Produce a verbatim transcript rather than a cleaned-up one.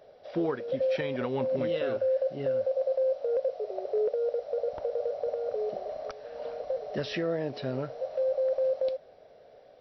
Ford, it keeps changing to one point two. Yeah, yeah. That's your antenna.